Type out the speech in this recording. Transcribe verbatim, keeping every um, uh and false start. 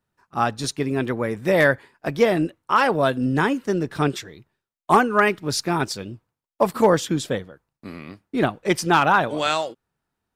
uh, just getting underway there. Again, Iowa, ninth in the country, unranked Wisconsin. Of course, who's favored? Mm-hmm. You know, it's not Iowa. Well,